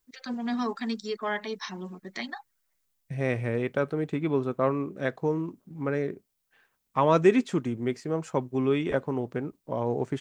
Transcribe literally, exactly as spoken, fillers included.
এটা তো মনে হয় ওখানে গিয়ে করাটাই ভালো হবে, তাই না? হ্যাঁ হ্যাঁ, এটা তুমি ঠিকই বলছো, কারণ এখন মানে আমাদেরই ছুটি ম্যাক্সিমাম সবগুলোই এখন ওপেন, অফিস